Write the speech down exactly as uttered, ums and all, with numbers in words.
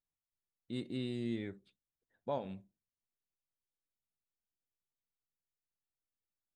E, e, bom,